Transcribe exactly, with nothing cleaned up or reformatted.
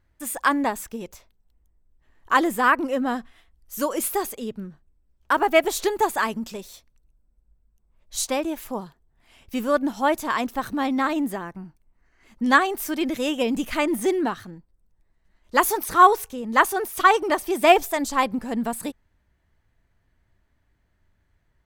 dass es anders geht. Alle sagen immer, so ist das eben. Aber wer bestimmt das eigentlich? Stell dir vor, wir würden heute einfach mal Nein sagen. Nein zu den Regeln, die keinen Sinn machen. Lass uns rausgehen, lass uns zeigen, dass wir selbst entscheiden können, was richtig ist.